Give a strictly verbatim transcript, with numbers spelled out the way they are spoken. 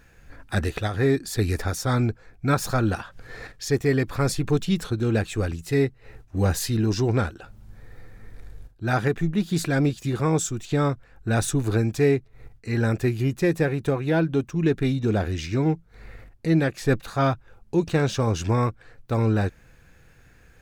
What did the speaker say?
a déclaré Seyed Hassan Nasrallah. C'étaient les principaux titres de l'actualité. Voici le journal. La République islamique d'Iran soutient la souveraineté et l'intégrité territoriale de tous les pays de la région et n'acceptera aucun changement dans la